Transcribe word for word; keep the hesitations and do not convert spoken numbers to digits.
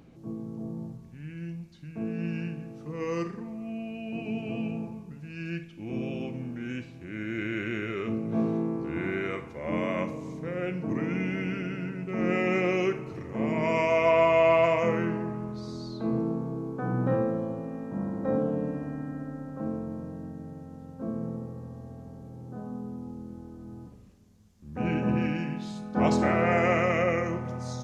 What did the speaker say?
In tiefer Ruhe liegt um mich her der Waffenbrüder Kreis. Bis das Herz